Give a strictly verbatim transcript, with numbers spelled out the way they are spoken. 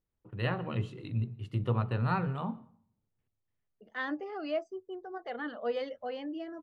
crear, bueno, is- in- instinto maternal, ¿no? Antes había ese instinto maternal, hoy, el- hoy en día no